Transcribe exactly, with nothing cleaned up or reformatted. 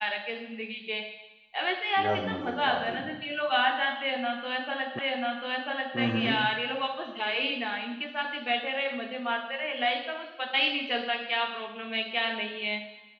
रखे ज़िंदगी के। अ, वैसे यार क्या कितना मज़ा आता है मज़ेदार ना दिन। जब ये लोग आ जाते हैं ना तो ऐसा लगता है हुँ, कि हुँ। यार ये लोग वापस जाए ही ना, इनके साथ ही बैठे रहे, मज़े मारते रहे, लाइफ़ का कुछ पता ही नहीं चलता क्या प्रॉब्लम है, क्या नहीं है।